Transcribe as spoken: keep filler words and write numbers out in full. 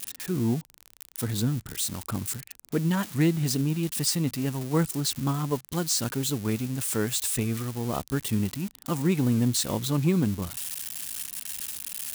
who, for his own personal comfort, would not rid his immediate vicinity of a worthless mob of bloodsuckers awaiting the first favorable opportunity of regaling themselves on human blood.